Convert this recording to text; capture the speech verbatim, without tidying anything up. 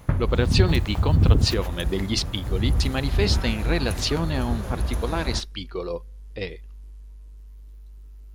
L'operazione di contrazione degli spigoli si manifesta in relazione a un particolare spigolo, E.